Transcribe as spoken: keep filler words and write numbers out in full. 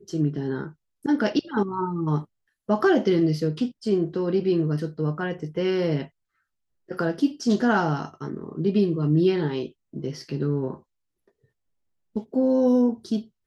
チンみたいな。なんか今は分かれてるんですよ。キッチンとリビングがちょっと分かれてて、だからキッチンからあのリビングは見えないんですけど、そこを切っ